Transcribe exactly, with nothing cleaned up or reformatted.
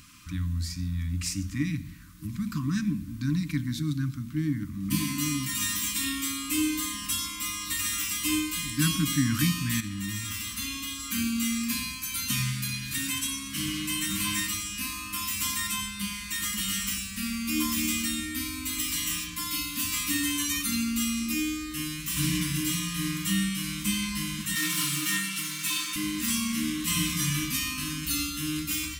aussi excité, on peut quand même donner quelque chose d'un peu plus d'un peu plus rythmé.